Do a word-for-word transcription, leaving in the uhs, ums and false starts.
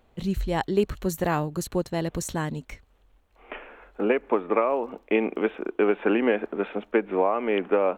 Riflja. Lep pozdrav, gospod veleposlanik. Lep pozdrav in veseli me, da sem spet z vami, da